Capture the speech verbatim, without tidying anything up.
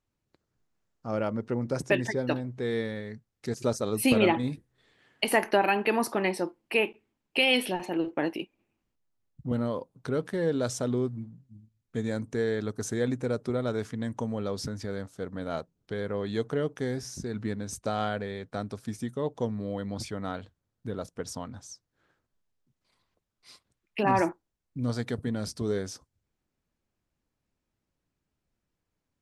Ahora, me preguntaste Perfecto. inicialmente qué es la salud Sí, para mira, mí. exacto, arranquemos con eso. ¿Qué, qué es la salud para ti? Bueno, creo que la salud, mediante lo que sería literatura, la definen como la ausencia de enfermedad, pero yo creo que es el bienestar eh, tanto físico como emocional de las personas. No, s- Claro. no sé qué opinas tú de eso.